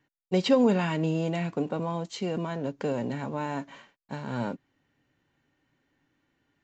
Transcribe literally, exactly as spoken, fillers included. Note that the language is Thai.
ในช่วงเวลานี้นะคะคุณป้าเม้าเชื่อมั่นเหลือเกินนะคะว่าอ่า